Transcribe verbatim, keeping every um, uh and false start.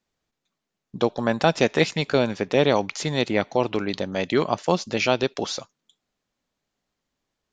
Documentația tehnică în vederea obținerii acordului de mediu a fost deja depusă.